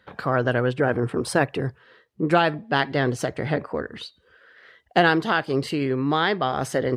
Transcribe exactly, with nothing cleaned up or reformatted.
car that I was driving from Sector and drive back down to Sector headquarters. And I'm talking to my boss at